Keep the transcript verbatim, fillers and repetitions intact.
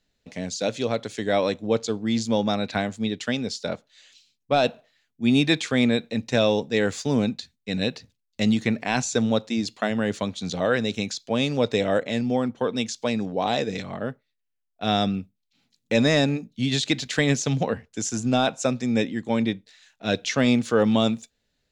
kind of stuff. You'll have to figure out like what's a reasonable amount of time for me to train this stuff. But we need to train it until they are fluent in it. And you can ask them what these primary functions are, and they can explain what they are, and more importantly, explain why they are. Um, and then you just get to train it some more. This is not something that you're going to uh, train for a month